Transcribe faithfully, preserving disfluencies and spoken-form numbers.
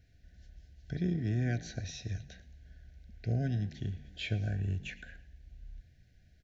Привет, сосед, тоненький человечек.